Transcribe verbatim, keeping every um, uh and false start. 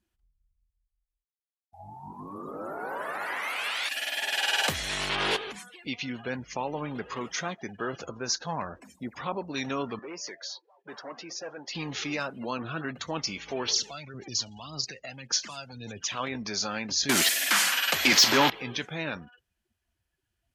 If you've been following the protracted birth of this car, you probably know the basics. The twenty seventeen Fiat one twenty-four Spider is a Mazda M X five in an Italian-designed suit. It's built in Japan.